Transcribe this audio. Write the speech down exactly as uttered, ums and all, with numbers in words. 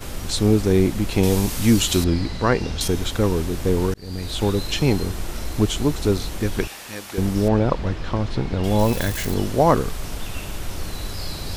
As soon as they became used to the brightness, they discovered that they were in a sort of chamber which looked as if it had been worn out by constant and long action of water.